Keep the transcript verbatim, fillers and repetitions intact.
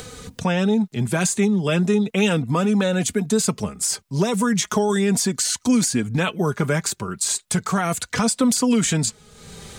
planning, investing, lending, and money management disciplines. Leverage Corient's exclusive network of experts to craft custom solutions